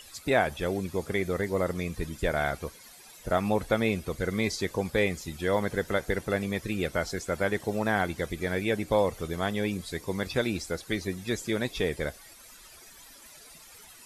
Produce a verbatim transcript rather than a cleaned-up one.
Spiaggia, unico credo regolarmente dichiarato. Tra ammortamento, permessi e compensi, geometre per planimetria, tasse statali e comunali, capitaneria di porto, demanio I N P S e commercialista, spese di gestione, eccetera,